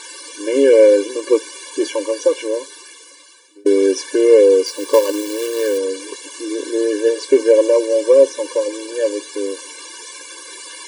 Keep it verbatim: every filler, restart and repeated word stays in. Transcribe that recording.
Mais euh, je me pose des questions comme ça, tu vois. Est-ce que euh, c'est encore aligné euh, Est-ce que vers là où on va, c'est encore aligné avec... Euh,